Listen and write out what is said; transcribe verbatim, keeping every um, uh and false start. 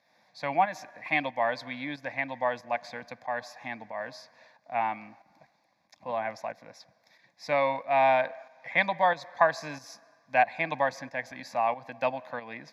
So one is handlebars. We use the handlebars lexer to parse handlebars. Um, hold on, I have a slide for this. So uh, handlebars parses that handlebar syntax that you saw with the double curlies.